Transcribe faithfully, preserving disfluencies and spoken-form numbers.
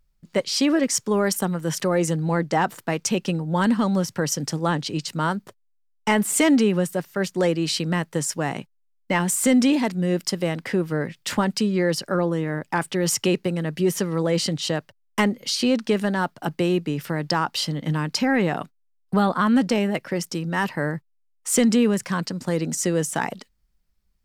that she would explore some of the stories in more depth by taking one homeless person to lunch each month. And Cindy was the first lady she met this way. Now, Cindy had moved to Vancouver twenty years earlier after escaping an abusive relationship, and she had given up a baby for adoption in Ontario. Well, on the day that Christy met her, Cindy was contemplating suicide.